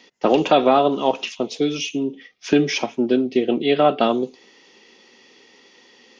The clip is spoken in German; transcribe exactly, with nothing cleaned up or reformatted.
Darunter waren auch die französischen Filmschaffenden, deren Ära damit